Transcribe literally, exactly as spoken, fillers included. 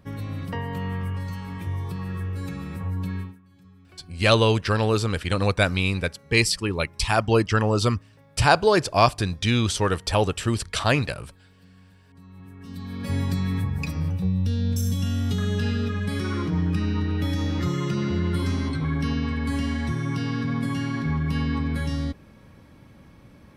Yellow journalism, if you don't know what that means, that's basically like tabloid journalism. Tabloids often do sort of tell the truth, kind of.